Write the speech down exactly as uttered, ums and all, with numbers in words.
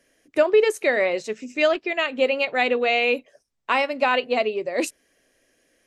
don't be discouraged. If you feel like you're not getting it right away, I haven't got it yet either.